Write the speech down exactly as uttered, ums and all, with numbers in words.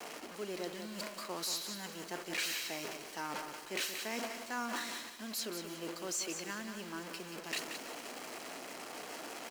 volere ad ogni costo una vita perfetta, perfetta non solo nelle cose grandi ma anche nei particolari.